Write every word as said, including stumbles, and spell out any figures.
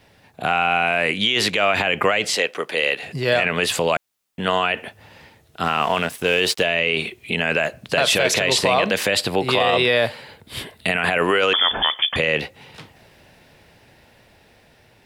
Uh, years ago, I had a great set prepared. Yeah. And it was for like night uh, on a Thursday, you know, that, that showcase thing at the Festival Club. Yeah, yeah. And I had a really prepared.